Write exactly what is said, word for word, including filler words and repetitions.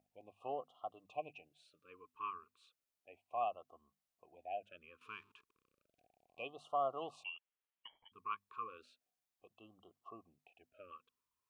When the fort had intelligence that they were pirates, they fired at them, but without any effect. Davis fired also at the black colours, but deemed it prudent to depart.